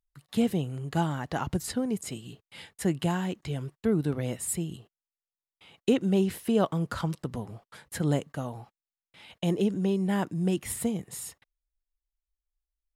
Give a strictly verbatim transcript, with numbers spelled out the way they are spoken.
giving God the opportunity to guide them through the Red Sea. It may feel uncomfortable to let go, and it may not make sense